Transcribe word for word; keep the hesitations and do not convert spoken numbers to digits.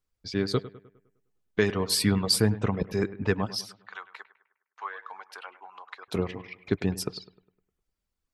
sí, eso. Pero si uno se entromete de más, creo que puede cometer alguno que otro error. ¿Qué piensas?